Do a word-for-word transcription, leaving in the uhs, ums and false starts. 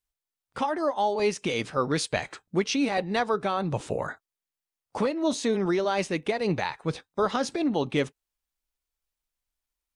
Carter always gave her respect, which she had never gotten before. Quinn will soon realize that getting back with her husband will give